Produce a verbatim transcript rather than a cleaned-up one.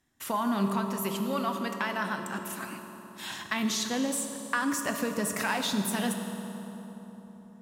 Vorne und konnte sich nur noch mit einer Hand abfangen. Ein schrilles, angsterfülltes Kreischen zerriss